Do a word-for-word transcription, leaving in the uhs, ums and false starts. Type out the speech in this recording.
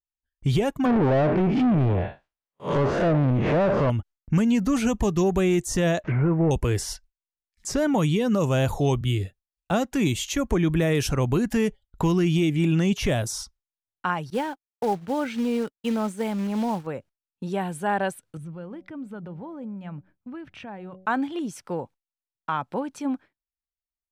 Як малювати вміє. Останнім часом мені дуже подобається живопис. Це моє нове хобі. А ти що полюбляєш робити, коли є вільний час? А я обожнюю іноземні мови. Я зараз з великим задоволенням вивчаю англійську. А потім